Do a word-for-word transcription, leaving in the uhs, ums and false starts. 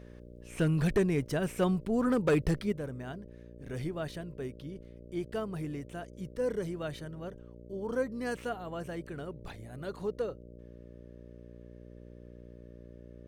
संघटनेच्या संपूर्ण बैठकीदरम्यान रहिवाशांपैकी एका महिलेचा इतर रहिवाशांवर ओरडण्याचा आवाज ऐकणं भयानक होतं.